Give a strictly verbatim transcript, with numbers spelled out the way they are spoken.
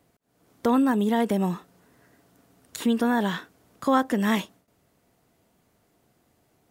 どんな未来でも君となら怖くない。